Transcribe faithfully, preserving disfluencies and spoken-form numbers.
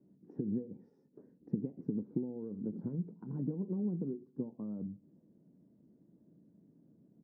to this to get to the floor of the tank, and I don't know whether it's got a